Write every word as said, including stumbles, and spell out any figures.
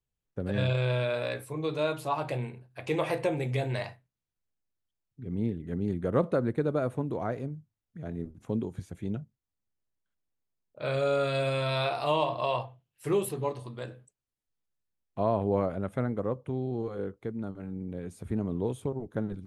تمام. آه الفندق ده بصراحة كان أكنه حتة من الجنة يعني. جميل جميل. جربت قبل كده بقى فندق عائم، يعني فندق في السفينة؟ آه آه آه فلوس برضه خد بالك. اه، هو انا فعلا جربته. ركبنا من السفينة من الأقصر، وكانت